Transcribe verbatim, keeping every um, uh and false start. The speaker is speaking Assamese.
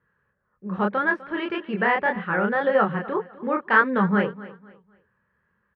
ঘটনাস্থলীতে কিবা এটা ধাৰণা লৈ অহাটো মোৰ কাম নহয়।